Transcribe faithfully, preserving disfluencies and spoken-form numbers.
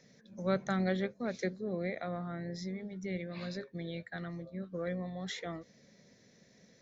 rwatangaje ko hateguwe abahanzi b'imideli bamaze kumenyekana mu gihugu barimo Motion